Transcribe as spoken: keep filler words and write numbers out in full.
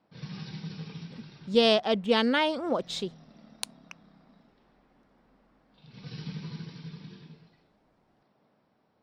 Yɛ aduanan nwɔtwe.